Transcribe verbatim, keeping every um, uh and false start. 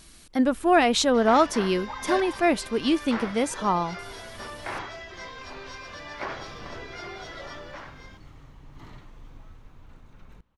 And before I show it all to you, tell me first what you think of this haul.